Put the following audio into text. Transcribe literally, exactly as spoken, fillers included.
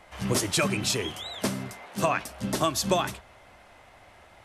was a jogging shoe. Hi, I'm Spike.